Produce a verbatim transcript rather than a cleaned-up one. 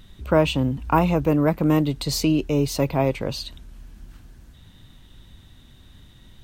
Depression. I have been recommended to see a psychiatrist.